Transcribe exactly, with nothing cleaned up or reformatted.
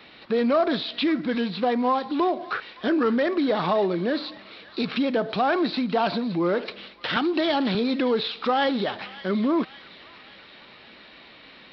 They're not as stupid as they might look. And remember, Your Holiness, if your diplomacy doesn't work, come down here to Australia and we'll